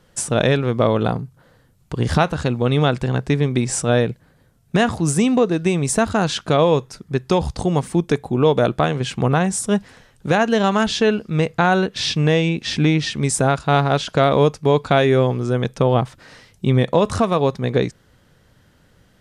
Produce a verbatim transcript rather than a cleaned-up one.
בישראל ובעולם. פריחת החלבונים האלטרנטיביים בישראל. מאחוזים בודדים מסך ההשקעות בתוך תחום הפודטק כולו ב-אלפיים שמונה עשרה, ועד לרמה של מעל שני שליש מסך ההשקעות בו כיום. זה מטורף. עם מאות חברות מגייסות.